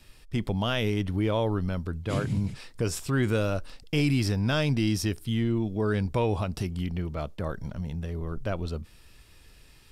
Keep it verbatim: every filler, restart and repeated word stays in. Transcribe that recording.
people my age, we all remember darting, because through the eighties and nineties, if you were in bow hunting, you knew about darting. I mean, they were that was a